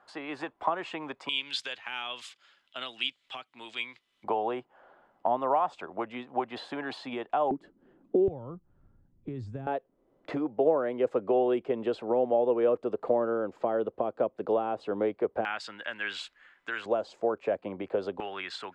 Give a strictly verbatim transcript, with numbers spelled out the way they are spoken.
See, is it punishing the teams that have an elite puck-moving goalie on the roster? Would you would you sooner see it out, or is that too boring if a goalie can just roam all the way out to the corner and fire the puck up the glass or make a pass, and, and there's there's less forechecking because the goalie is so